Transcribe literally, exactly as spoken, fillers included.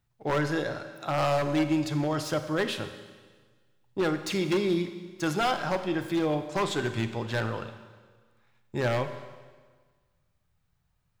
Or is it uh, leading to more separation? You know, T V does not help you to feel closer to people generally. You know,